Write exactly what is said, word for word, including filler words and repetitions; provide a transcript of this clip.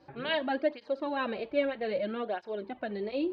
noy bal tati so so wama e temedere e nogas wala capanɗe nayyi